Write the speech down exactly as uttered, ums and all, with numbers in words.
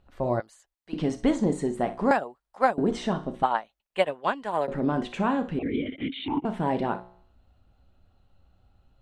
forms. Because businesses that grow, grow with Shopify. Get a one dollar per month trial period at Shopify dot com.